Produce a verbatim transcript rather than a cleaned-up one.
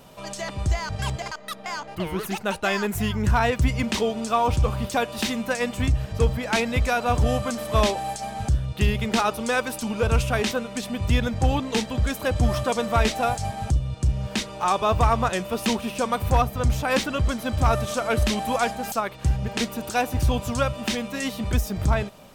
Du fühlst dich nach deinen Siegen high wie im Drogenrausch, doch ich halte dich hinter Entry, so wie eine Garderobenfrau. Gegen K zum Meer wirst du leider scheitern, mich mit dir in den Boden und du gehst drei Buchstaben weiter. Aber war mal ein Versuch, ich hör Mark Forster beim Scheitern und bin sympathischer als du, du alter Sack. Mit Mitte dreißig so zu rappen finde ich ein bisschen peinlich.